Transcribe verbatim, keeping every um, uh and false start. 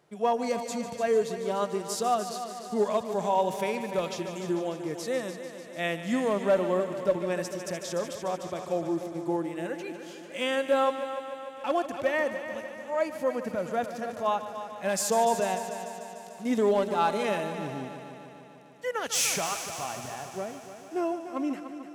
While we have two players in Yanda and Suggs who are up for Hall of Fame induction, and neither one gets in, and you are on Red Alert with the W N S T Tech Service, brought to you by Cole Roofing and Gordian Energy. And um, I went to bed, like right before I went to bed, it was right after ten o'clock, and I saw that neither one got in. Mm-hmm. You're not shocked by that, right? No, I mean,